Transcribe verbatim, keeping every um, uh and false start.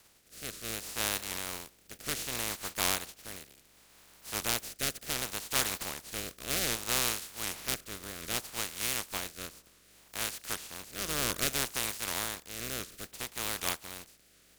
C S Lewis said, you know, the Christian name for God is Trinity. So that's that's kind of the starting point. So all of those we have to agree on. That's what unifies us as Christians. Now, there are other things that aren't in those particular documents